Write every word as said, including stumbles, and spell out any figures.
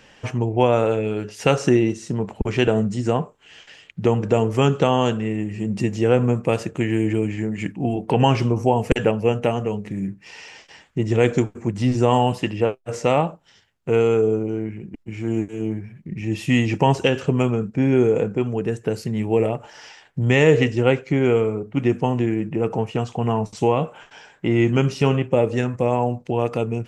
Je me vois, euh, ça c'est c'est mon projet dans dix ans. Donc dans vingt ans, ne- je ne te dirais même pas ce que je, je, je, je- ou comment je me vois en fait dans vingt ans. Donc euh, je dirais que pour dix ans, c'est déjà ça. Euh, je, je suis, je pense être même un peu, un peu modeste à ce niveau-là. Mais je dirais que euh, tout dépend de, de la confiance qu'on a en soi. Et même si on n'y parvient pas, on pourra quand même